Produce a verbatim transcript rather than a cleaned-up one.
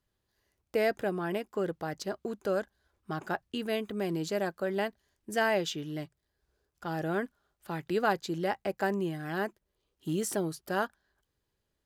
ते प्रमाणें करपाचें उतर म्हाका इव्हेंट मॅनेजराकडल्यान जाय आशिल्लें, कारण फाटीं वाचिल्ल्या एका नियाळांत ही संस्था